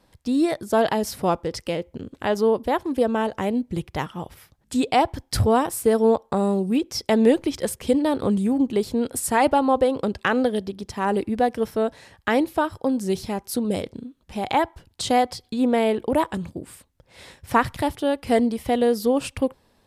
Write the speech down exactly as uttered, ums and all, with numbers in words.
Die soll als Vorbild gelten, also werfen wir mal einen Blick darauf. Die App trois zéro un huit ermöglicht es Kindern und Jugendlichen, Cybermobbing und andere digitale Übergriffe einfach und sicher zu melden. Per App, Chat, E-Mail oder Anruf. Fachkräfte können die Fälle so strukturieren,